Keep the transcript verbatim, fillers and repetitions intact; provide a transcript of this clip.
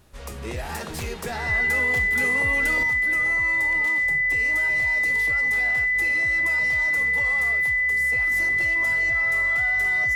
Я тебя люблю, люблю. Ты моя девчонка, ты моя любовь. В сердце ты моя.